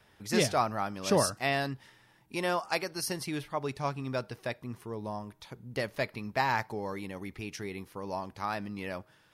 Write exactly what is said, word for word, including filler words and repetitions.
exist yeah, on Romulus. Sure. And, you know, I get the sense he was probably talking about defecting for a long t- defecting back or, you know, repatriating for a long time and, you know,